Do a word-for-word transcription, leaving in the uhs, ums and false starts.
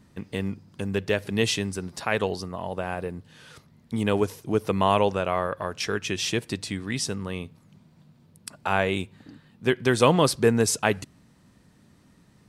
and, and, and the definitions and the titles and all that. And, you know, with, with the model that our, our church has shifted to recently, I there, there's almost been this idea